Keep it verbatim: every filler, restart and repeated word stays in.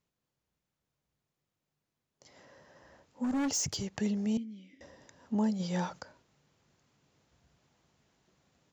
уральские пельмени маньяк